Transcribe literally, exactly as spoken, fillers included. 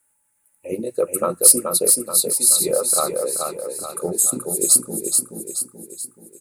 Eine der Pflanzen zerfließt sehr rasch in großen Festen.